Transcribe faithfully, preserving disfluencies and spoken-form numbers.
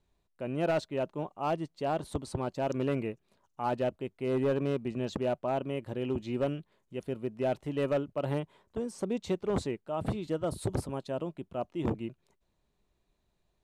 कन्या राशि के जातकों आज चार शुभ समाचार मिलेंगे। आज आपके कैरियर में, बिजनेस व्यापार में, घरेलू जीवन या फिर विद्यार्थी लेवल पर हैं तो इन सभी क्षेत्रों से काफ़ी ज़्यादा शुभ समाचारों की प्राप्ति होगी।